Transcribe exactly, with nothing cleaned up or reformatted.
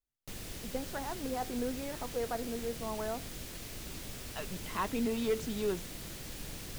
Thanks for having me. Happy New Year. Hopefully everybody's New Year is going well. Uh, Happy New Year to you as